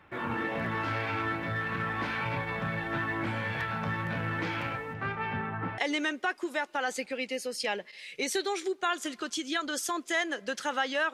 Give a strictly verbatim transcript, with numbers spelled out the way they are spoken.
Elle n'est même pas couverte par la sécurité sociale. Et ce dont je vous parle, c'est le quotidien de centaines de travailleurs